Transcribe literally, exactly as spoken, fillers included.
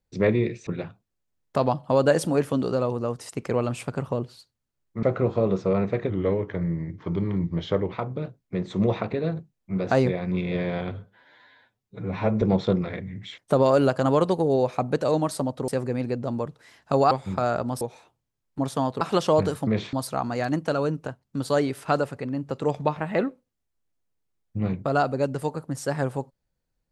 بالنسبه لي كلها. طبعا. هو ده اسمه ايه الفندق ده، لو لو تفتكر، ولا مش فاكر خالص؟ فاكره خالص، هو انا فاكر اللي هو كان فضلنا نتمشى له حبه من سموحه كده بس ايوه. يعني آه، لحد ما وصلنا يعني مش. طب اقول لك، انا برضو حبيت قوي مرسى مطروح، صيف جميل جدا برضو. هو اروح آه، مطروح. مرسى مطروح احلى شواطئ في مش مصر عامه، يعني انت لو انت مصيف هدفك ان انت تروح بحر حلو، مم. فلا بجد فوقك من الساحل وفوق